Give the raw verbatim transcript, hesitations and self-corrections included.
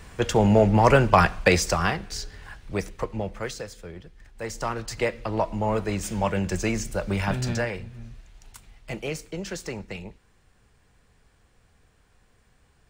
to a more modern-based diet with pr more processed food, they started to get a lot more of these modern diseases that we have mm-hmm. today. Mm-hmm. An interesting thing